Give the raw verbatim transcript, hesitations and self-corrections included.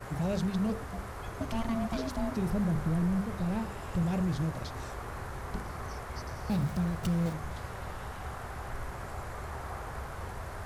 Utilizadas mis notas. ¿Qué herramientas estoy utilizando actualmente para tomar mis notas? Bueno, para que